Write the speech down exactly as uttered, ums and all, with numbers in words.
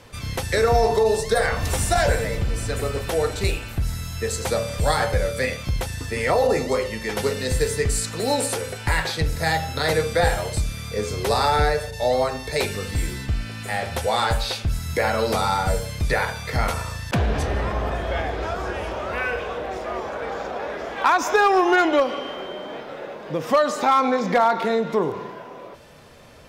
It all goes down Saturday, December the fourteenth. This is a private event. The only way you can witness this exclusive action-packed night of battles is live on pay-per-view at watch battle live dot com. I still remember the first time this guy came through.